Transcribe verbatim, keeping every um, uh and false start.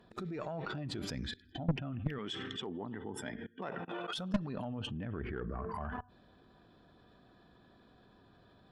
Could be all kinds of things. Hometown heroes is a wonderful thing. But something we almost never hear about are